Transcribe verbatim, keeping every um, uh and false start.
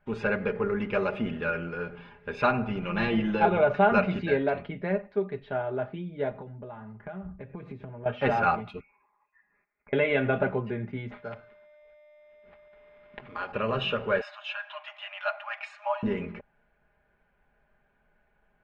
O sarebbe quello lì che ha la figlia, il, Santi non è il Allora, Santi sì, è l'architetto che ha la figlia con Blanca e poi si sono lasciati. Esatto. E lei è andata col dentista. Ma tralascia questo, cioè tu ti tieni la tua ex moglie in casa.